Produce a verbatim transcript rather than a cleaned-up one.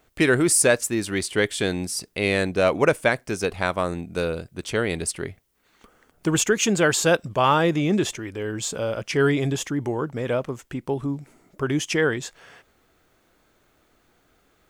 Peter, who sets these restrictions, and uh, what effect does it have on the, the cherry industry? The restrictions are set by the industry. There's a, a cherry industry board made up of people who produce cherries.